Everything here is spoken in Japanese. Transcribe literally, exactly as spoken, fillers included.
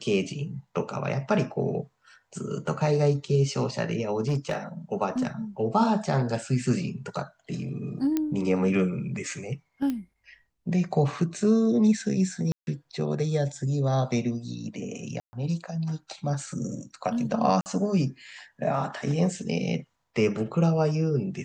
系人とかは、やっぱりこう、ずっと海外継承者で、いや、おじいちゃん、おばあちゃん、おばあちゃんがスイス人とかっていう人間もいるんですね。で、こう、普通にスイスに出張で、いや、次はベルギーで、いや、アメリカに行きますとかって言うと、ああ、すごい、ああ、大変っすねって僕らは言うんで